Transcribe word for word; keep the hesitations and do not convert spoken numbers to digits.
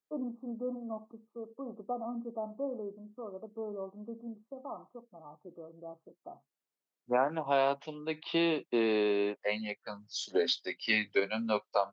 Benim için dönüm noktası buydu. Ben önceden böyleydim, sonra da böyle oldum dediğin bir şey var mı? Çok merak ediyorum gerçekten. Yani hayatımdaki, eee, en yakın süreçteki dönüm noktam